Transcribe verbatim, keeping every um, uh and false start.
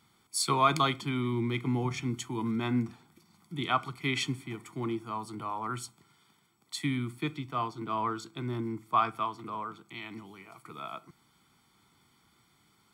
So I'd like to make a motion to amend the application fee of twenty thousand dollars to fifty thousand dollars and then five thousand dollars annually after that.